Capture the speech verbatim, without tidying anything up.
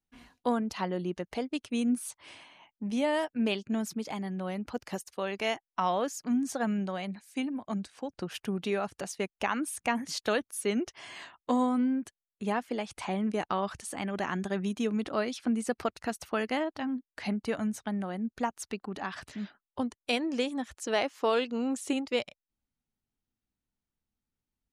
Und hallo liebe Pelvic Queens, wir melden uns mit einer neuen Podcast-Folge aus unserem neuen Film- und Fotostudio, auf das wir ganz, ganz stolz sind. Und ja, vielleicht teilen wir auch das ein oder andere Video mit euch von dieser Podcast-Folge, dann könnt ihr unseren neuen Platz begutachten. Und endlich, nach zwei Folgen, sind wir